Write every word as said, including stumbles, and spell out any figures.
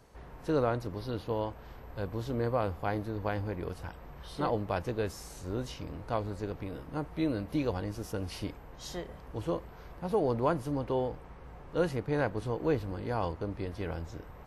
这个卵子不是说，呃，不是没办法怀孕，就是怀孕会流产。那我们把这个实情告诉这个病人，那病人第一个反应是生气。是。我说，他说我卵子这么多，而且胚胎不错，为什么要跟别人借卵子？